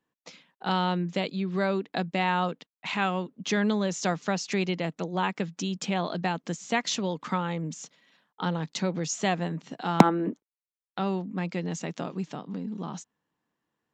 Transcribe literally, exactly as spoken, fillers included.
um, that you wrote about how journalists are frustrated at the lack of detail about the sexual crimes on October seventh. Um, oh, my goodness, I thought we thought we lost